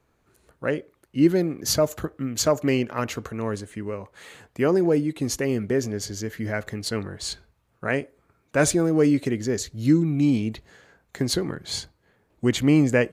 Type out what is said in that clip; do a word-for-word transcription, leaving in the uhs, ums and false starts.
right? Even self, self-made entrepreneurs, if you will. The only way you can stay in business is if you have consumers, right? That's the only way you could exist. You need consumers, which means that